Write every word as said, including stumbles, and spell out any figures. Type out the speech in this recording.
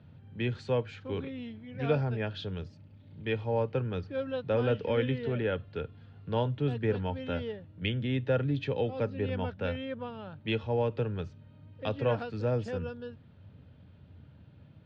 Behisob shukr. Juda ham yaxshimiz. Bexavotirmiz. Davlat oylik to'layapti. Non-tuz bermoqda. Menga yetarlicha ovqat bermoqda. Bexavotirmiz. Atrof tuzalsin.